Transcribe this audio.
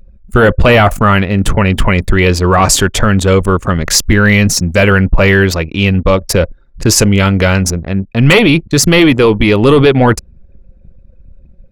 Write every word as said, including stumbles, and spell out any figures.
for a playoff run in twenty twenty-three as the roster turns over from experienced and veteran players like Ian Book to, to some young guns. And, and, and maybe, just maybe, there'll be a little bit more